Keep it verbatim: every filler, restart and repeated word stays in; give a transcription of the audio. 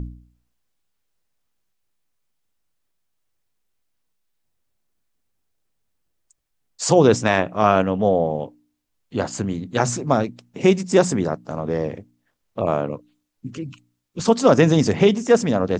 そうですね。あの、もう、休み、休、まあ、平日休みだったので、あの、きそっちのは全然いいんですよ。平日休みなので、